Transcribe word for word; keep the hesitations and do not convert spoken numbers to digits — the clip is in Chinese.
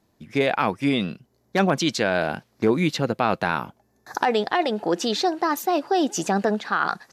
约奥运。央广记者刘玉秋的报道。二零二零国际盛大赛会即将登场，